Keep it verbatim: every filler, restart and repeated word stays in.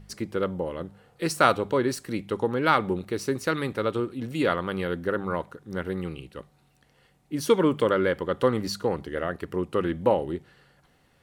scritta da Bolan, è stato poi descritto come l'album che essenzialmente ha dato il via alla mania del glam rock nel Regno Unito. Il suo produttore all'epoca, Tony Visconti, che era anche produttore di Bowie,